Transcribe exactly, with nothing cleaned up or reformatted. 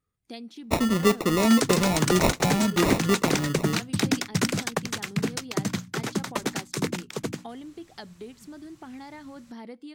त्यांची विविध फुले आणि फळे अधिक काय विविध याविषयी अधिक माहिती जाणून घेऊयात आजच्या पॉडकास्टमध्ये. ऑलिम्पिक अपडेट्समधून पाहणार आहोत भारतीय